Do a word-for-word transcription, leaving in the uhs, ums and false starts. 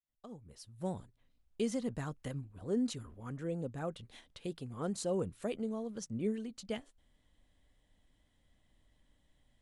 Oh, Miss Vaughn, is it about them Wellands you're wandering about and taking on so and frightening all of us nearly to death?